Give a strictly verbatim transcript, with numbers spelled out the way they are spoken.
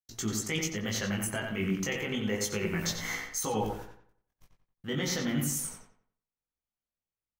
to state the measurements that may be taken in the experiment. So the measurements